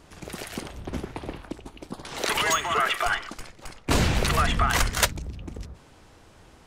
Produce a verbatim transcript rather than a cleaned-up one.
Deploying flashbang. Flashbang.